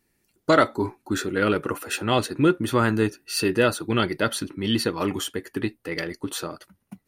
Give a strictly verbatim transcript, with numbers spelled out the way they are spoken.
Paraku, kui sul ei ole professionaalseid mõõtmisvahendeid, siis ei tea sa kunagi täpselt, millise valgusspektri tegelikult saad.